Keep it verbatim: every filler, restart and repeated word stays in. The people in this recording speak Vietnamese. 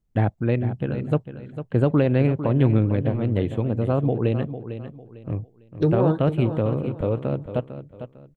đạp lên cái dốc, cái dốc lên đấy có nhiều người người ta mới nhảy xuống, người ta dắt bộ lên đấy. Ừ. Đúng tớ rồi, tớ đúng thì rồi. tớ tớ tớ, tớ, tớ